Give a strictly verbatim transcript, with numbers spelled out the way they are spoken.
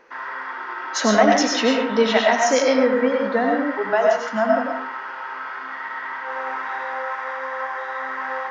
Son altitude, déjà assez élevée, donne au Baltknob.